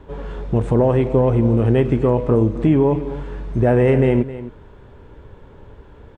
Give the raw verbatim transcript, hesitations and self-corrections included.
morfológicos, inmunogenéticos, productivos, de A D N.